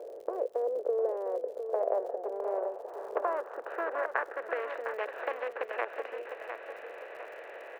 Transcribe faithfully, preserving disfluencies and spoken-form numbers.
I am glad I entered the moon. Oh, it's further approbation in extended capacity.